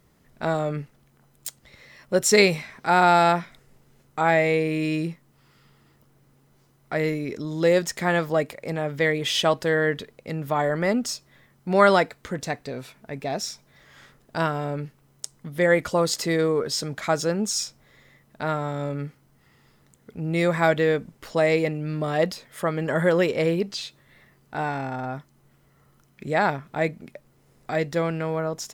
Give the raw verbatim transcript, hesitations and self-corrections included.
Um, let's see. Uh, I, I lived kind of like in a very sheltered environment, more like protective, I guess. Um, very close to some cousins. Um, knew how to play in mud from an early age. Uh, yeah, I, I don't know what else to